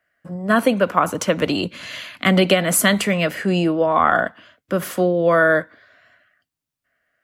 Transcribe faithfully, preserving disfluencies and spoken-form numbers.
nothing but positivity. And again, a centering of who you are before